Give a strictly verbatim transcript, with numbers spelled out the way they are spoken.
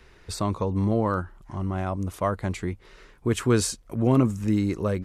a song called More on my album, The Far Country, which was one of the like